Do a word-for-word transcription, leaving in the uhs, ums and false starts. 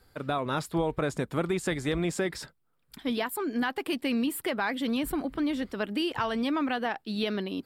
Dal na stôl presne tvrdý sex, jemný sex? Ja som na takej tej miske váh, že nie som úplne že tvrdý, ale nemám rada jemný.